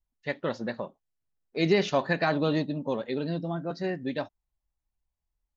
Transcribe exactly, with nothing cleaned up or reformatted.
Factor আছে দেখো। এই যে শখের কাজগুলো যদি তুমি করো, এগুলো কিন্তু তোমাকে হচ্ছে দুইটা